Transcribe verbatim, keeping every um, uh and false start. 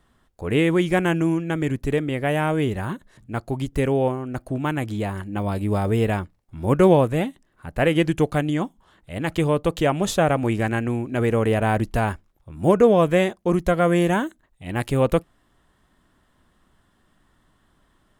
kũrĩ ũigananu na mĩrutĩre mĩega ya wĩra na kũgitĩrwo na kumanagia na wagi wa wĩra. Mũndũ wothe hatarĩ gĩthutũkanio ena kĩhoto kĩa mũcara mũigananu na wĩra ũrĩa araruta. Mũndũ wothe ũrutaga wĩra ena kĩhoto